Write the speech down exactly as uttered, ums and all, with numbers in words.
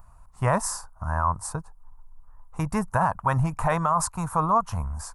"Yes," I answered. "He did that when he came asking for lodgings."